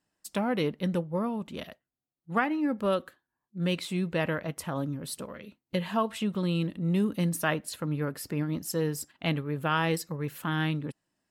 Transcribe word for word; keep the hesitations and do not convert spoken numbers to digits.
started in the world yet. Writing your book makes you better at telling your story. It helps you glean new insights from your experiences and revise or refine your